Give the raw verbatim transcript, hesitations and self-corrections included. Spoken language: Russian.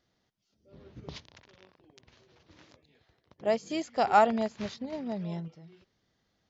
российская армия смешные моменты